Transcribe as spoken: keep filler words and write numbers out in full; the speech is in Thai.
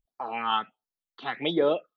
อ่าแขกไม่เยอะ